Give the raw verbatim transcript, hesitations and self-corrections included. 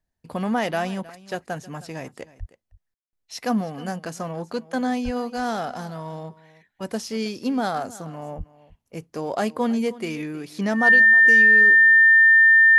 この前 ライン 送っちゃったんです、間違えて。しかも、なんかその送った内容が、あの、私、今、その、えっと、アイコンに出ているひなまるっていう